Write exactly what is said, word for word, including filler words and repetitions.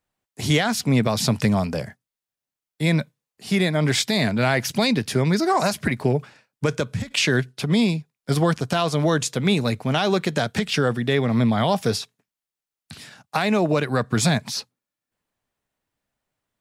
he asked me about something on there and he didn't understand. And I explained it to him. He's like, oh, that's pretty cool. But the picture to me is worth a thousand words to me. Like when I look at that picture every day when I'm in my office, I know what it represents.